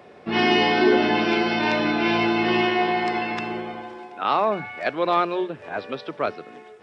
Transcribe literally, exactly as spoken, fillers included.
Now, Edward Arnold as Mister President.